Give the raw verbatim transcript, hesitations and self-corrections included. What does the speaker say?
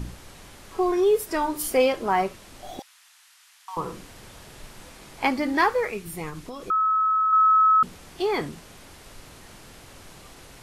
Please don't say it like on. And another example is in.